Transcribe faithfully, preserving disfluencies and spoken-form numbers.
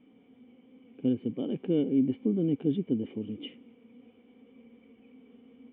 care se pare că e destul de necăjită de furnici.